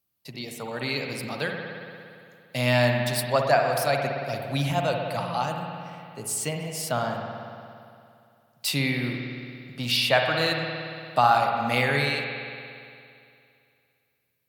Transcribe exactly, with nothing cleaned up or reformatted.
to the authority of his mother, and just what that looks like. That, like, we have a God that sent his son to be shepherded by Mary